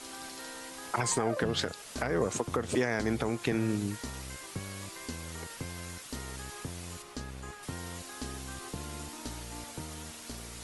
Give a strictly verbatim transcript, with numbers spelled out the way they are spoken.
حاسس إن ممكن مش ايوه فكر فيها، يعني انت ممكن.